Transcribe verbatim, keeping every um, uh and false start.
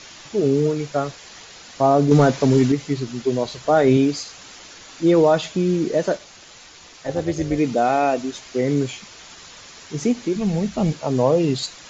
única, fala de uma época muito difícil do, do nosso país. E eu acho que essa, essa visibilidade, os prêmios, incentivam muito a, a nós